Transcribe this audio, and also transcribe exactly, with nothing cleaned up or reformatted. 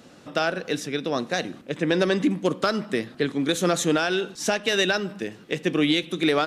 el secreto bancario. Es tremendamente importante que el Congreso Nacional saque adelante este proyecto que levanta